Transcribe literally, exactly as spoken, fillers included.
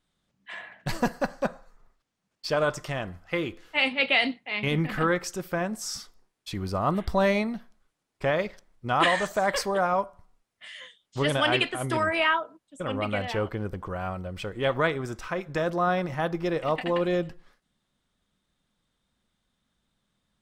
Shout out to Ken. Hey. Hey, hey Ken. Hey. In Kurik's defense, she was on the plane. Okay? Not all the facts were out. We're Just gonna, wanted to get the I, story gonna, out. Just I'm going to run that joke out. into the ground, I'm sure. Yeah, right. It was a tight deadline. Had to get it uploaded.